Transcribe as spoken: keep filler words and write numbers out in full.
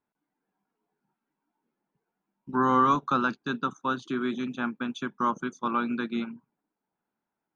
Broro collected the first division championship trophy following the game.